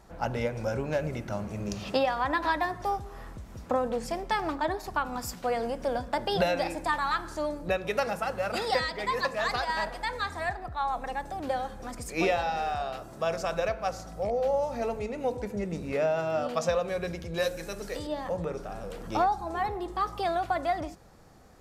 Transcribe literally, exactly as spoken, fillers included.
ada yang baru nggak nih di tahun ini? Iya, karena kadang tuh produsen tuh emang kadang suka nge-spoil gitu loh, tapi nggak secara langsung. Dan kita nggak sadar. Iya, kita nggak sadar. sadar. Kita nggak sadar kalau mereka tuh udah masih spoil. Iya, gitu. Baru sadarnya pas, oh helm ini motifnya dia. Hmm. Pas helmnya udah dilihat kita tuh kayak, iya. oh baru tahu. Gitu. Oh kemarin dipakai loh, padahal di